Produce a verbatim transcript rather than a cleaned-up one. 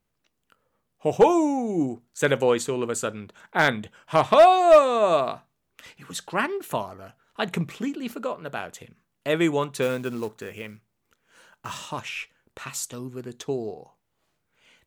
"Ho-ho!" said a voice all of a sudden, and "Ha-ha!" It was Grandfather. I'd completely forgotten about him. Everyone turned and looked at him. A hush passed over the tour.